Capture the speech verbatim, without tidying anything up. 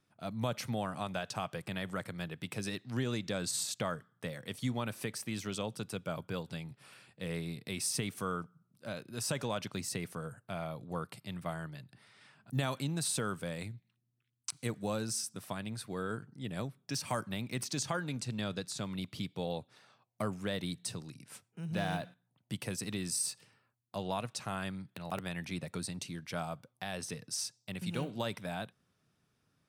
uh, much more on that topic, and I recommend it because it really does start there. If you want to fix these results, it's about building a a safer, uh, a psychologically safer uh, work environment. Now, in the survey, it was, the findings were, you know, disheartening. It's disheartening to know that so many people are ready to leave. Mm-hmm. That because it is a lot of time and a lot of energy that goes into your job as is. And if you mm-hmm. don't like that,